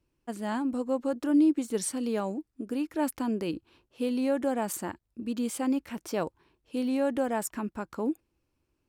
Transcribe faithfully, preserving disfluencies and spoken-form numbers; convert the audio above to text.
राजा भगभद्रनि बिजिरसालियाव ग्रीक राजथान्दै हेलिय'ड'रासआ विदिशानि खाथियाव हेलिय'ड'रास खाम्फाखौ